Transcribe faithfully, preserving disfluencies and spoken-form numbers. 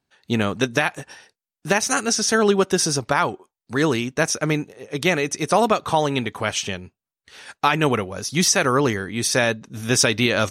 You know, that, that, that's not necessarily what this is about, really. That's, I mean, again, it's, it's all about calling into question. I know what it was. You said earlier, you said this idea of